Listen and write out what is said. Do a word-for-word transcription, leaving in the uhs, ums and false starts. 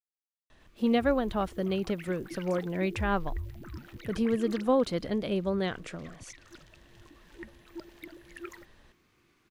He never went off the native routes of ordinary travel, but he was a devoted and able naturalist.